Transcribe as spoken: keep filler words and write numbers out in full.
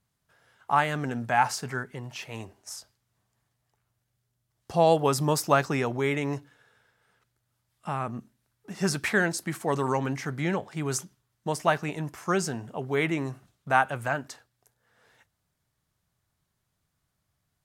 I am an ambassador in chains. Paul was most likely awaiting um, his appearance before the Roman tribunal. He was most likely in prison awaiting that event.